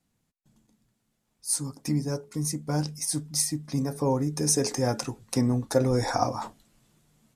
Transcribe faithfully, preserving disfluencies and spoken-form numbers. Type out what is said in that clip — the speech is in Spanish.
Su actividad principal y su disciplina favorita es el teatro, que nunca lo dejaba.